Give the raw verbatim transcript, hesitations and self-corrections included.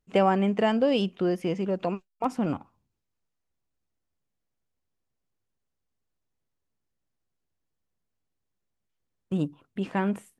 Te van entrando y tú decides si lo tomas o no. Sí, Behance